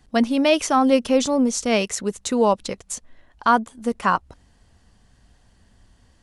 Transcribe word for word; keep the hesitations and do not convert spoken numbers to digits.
When he makes only occasional mistakes with two objects, add the cap.